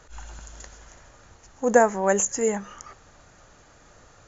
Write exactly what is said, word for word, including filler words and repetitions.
удовольствие